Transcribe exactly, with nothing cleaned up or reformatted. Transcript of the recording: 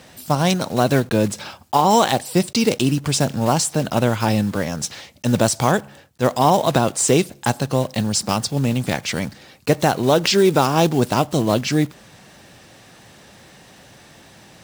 fine leather goods, all at fifty to eighty percent less than other high-end brands. And the best part? They're all about safe, ethical, and responsible manufacturing. Get that luxury vibe without the luxury